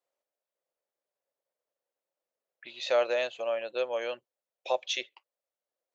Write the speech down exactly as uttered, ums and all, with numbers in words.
Bilgisayarda en son oynadığım oyun P U B G.